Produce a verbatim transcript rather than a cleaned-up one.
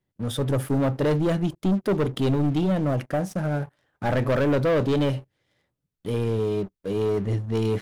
nosotros fuimos tres días distintos porque en un día no alcanzas a, a recorrerlo todo. Tienes eh, eh, desde